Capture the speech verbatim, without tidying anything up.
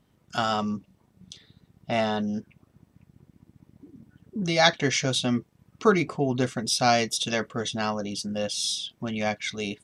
Um, and the actors show some pretty cool different sides to their personalities in this when you actually